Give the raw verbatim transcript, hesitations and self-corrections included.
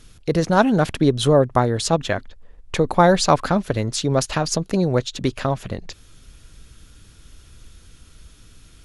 It is not enough to be absorbed by your subject. To acquire self-confidence, you must have something in which to be confident.